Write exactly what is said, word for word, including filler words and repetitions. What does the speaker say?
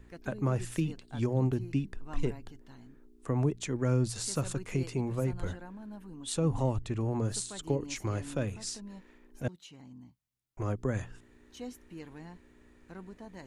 At my feet yawned a deep pit, from which arose a suffocating vapor, so hot it almost scorched my face and my breath.